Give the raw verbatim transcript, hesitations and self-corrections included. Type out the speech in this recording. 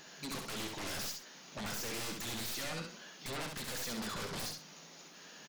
cinco películas, una serie de televisión y una aplicación de juegos.